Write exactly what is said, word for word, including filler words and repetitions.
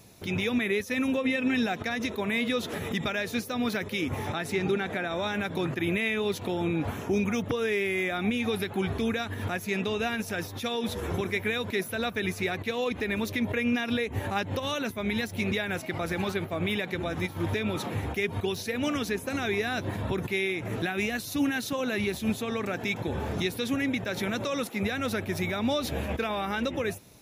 Quindío merecen un gobierno en la calle con ellos y para eso estamos aquí, haciendo una caravana con trineos, con un grupo de amigos de cultura, haciendo danzas, shows, porque creo que esta es la felicidad que hoy tenemos que impregnarle a todas las familias quindianas, que pasemos en familia, que disfrutemos, que gocémonos esta Navidad, porque la vida es una sola y es un solo ratico. Y esto es una invitación a todos los quindianos a que sigamos trabajando por esto.